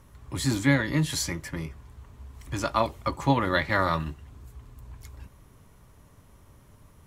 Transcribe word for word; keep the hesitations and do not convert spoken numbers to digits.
which is very interesting to me. Because I'll, I'll quote it right here. Um,